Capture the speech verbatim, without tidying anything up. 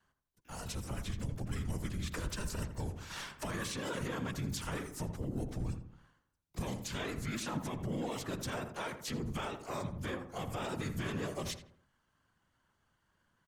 Der er altså faktisk nogle problemer, vi lige skal tage fat på, for jeg sidder her med dine tre forbrugerbud. Punkt tre. Vi som forbrugere skal tage et aktivt valg om, hvem og hvad vi vælger os.